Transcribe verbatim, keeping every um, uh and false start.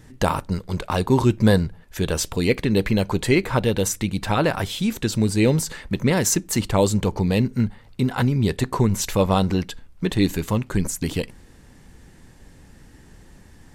Daten und Algorithmen. Für das Projekt in der Pinakothek hat er das digitale Archiv des Museums mit mehr als siebzigtausend Dokumenten in animierte Kunst verwandelt, mit Hilfe von künstlicher